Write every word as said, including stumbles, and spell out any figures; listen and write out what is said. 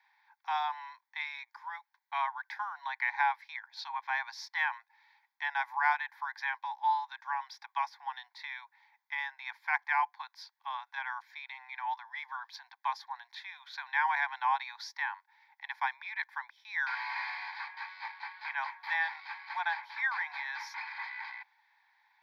um, a group uh, return like I have here. So if I have a stem and I've routed, for example, all the drums to bus one and two, and the effect outputs uh, that are feeding, you know, all the reverbs into bus one and two, so now I have an audio stem. And if I mute it from here, you know, then what I'm hearing is